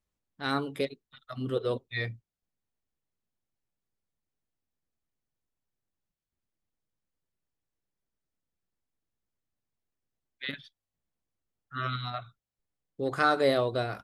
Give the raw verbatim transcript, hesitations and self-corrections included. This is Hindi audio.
आम के, अमरूदों के। फिर हाँ, वो खा गया होगा।